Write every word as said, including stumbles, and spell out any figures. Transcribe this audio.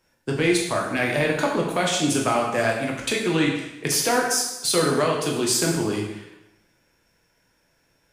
The bass part. And I had a couple of questions about that. You know, particularly, it starts sort of relatively simply,